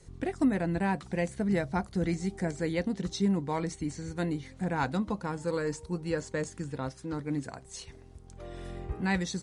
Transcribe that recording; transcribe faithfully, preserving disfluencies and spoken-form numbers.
Prekomeran rad predstavlja faktor rizika za jednu trećinu bolesti izazvanih radom, pokazala je studija Svetske zdravstvene organizacije. Najviše